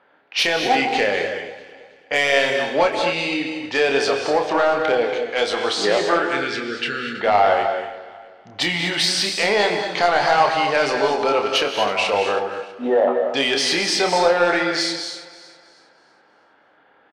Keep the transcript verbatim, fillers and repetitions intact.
Chimp D K. And what he did as a fourth round pick, as a receiver yep. and as a return guy, do you see, and kind of how he has a little bit of a chip on his shoulder. Yeah. Do you see similarities?